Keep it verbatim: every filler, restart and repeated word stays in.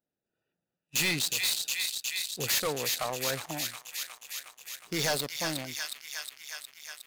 Jesus will show us our way home. He has a plan.